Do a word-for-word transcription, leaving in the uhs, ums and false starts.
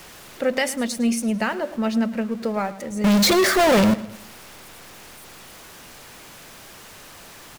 Проте смачний сніданок можна приготувати за лічені хвилини.